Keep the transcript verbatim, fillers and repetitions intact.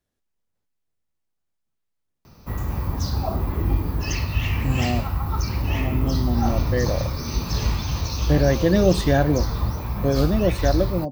No, no, no, no, no, pero, pero hay que negociarlo. Puedo negociarlo con